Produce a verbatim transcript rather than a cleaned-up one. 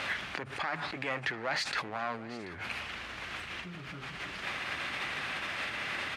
The pipe began to rust while new.